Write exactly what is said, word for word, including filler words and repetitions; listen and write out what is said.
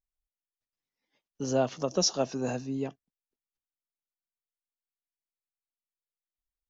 Tzeɛfeḍ aṭas ɣef Dahbiya.